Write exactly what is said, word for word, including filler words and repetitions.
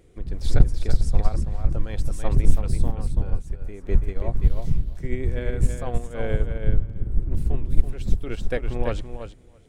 muito interessantes, que esta são árvores, também a estação de infrações da C T B T O, que uh, são, uh, no fundo, infraestruturas tecnológicas